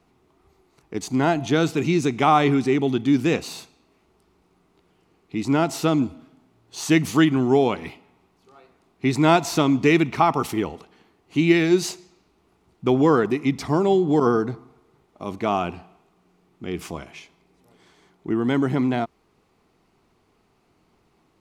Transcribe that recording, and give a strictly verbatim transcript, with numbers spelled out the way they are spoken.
It's not just that he's a guy who's able to do this. He's not some Siegfried and Roy. He's not some David Copperfield. He is the Word, the eternal Word of God made flesh. We remember him now.